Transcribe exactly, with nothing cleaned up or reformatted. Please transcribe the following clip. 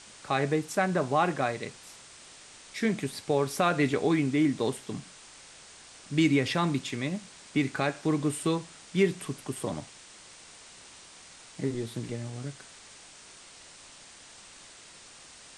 Kaybetsen de var gayret. Çünkü spor sadece oyun değil dostum. Bir yaşam biçimi, bir kalp vurgusu, bir tutku sonu. Ne diyorsun genel olarak?